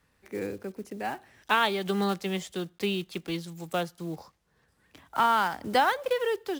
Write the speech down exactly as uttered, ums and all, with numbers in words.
как у тебя. А, я думала, ты имеешь в виду ты, типа, из вас двух. А, да, Андрей вроде тоже